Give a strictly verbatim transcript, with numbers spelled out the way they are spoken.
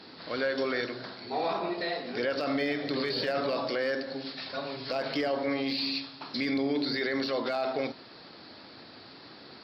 Olha aí, goleiro. Diretamente do vestiário do Atlético. Daqui a alguns minutos iremos jogar com